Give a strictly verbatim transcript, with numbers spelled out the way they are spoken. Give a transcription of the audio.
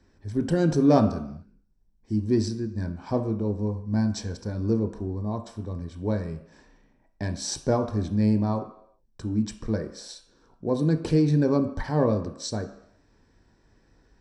His return to London, he visited and hovered over Manchester and Liverpool and Oxford on his way, and spelt his name out to each place, was an occasion of unparalleled excitement.